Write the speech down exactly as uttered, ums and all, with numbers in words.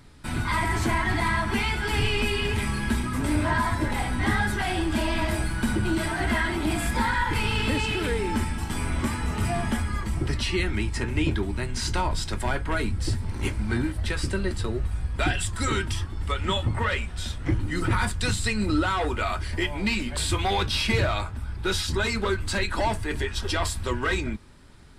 The cheer meter needle then starts to vibrate. It moved just a little. That's good, but not great. You have to sing louder. It needs some more cheer. The sleigh won't take off if it's just the rain.